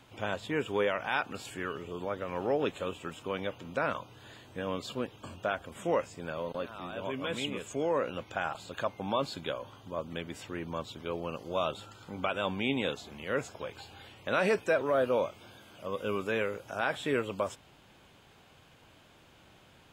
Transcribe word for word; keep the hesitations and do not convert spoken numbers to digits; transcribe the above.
past years, the way our atmosphere is like on a roller coaster, it's going up and down, you know, and swing back and forth, you know. Like now, as we mentioned before in the past, a couple months ago, about maybe three months ago when it was, about El Niños and the earthquakes. And I hit that right on. It was there. Actually, there was about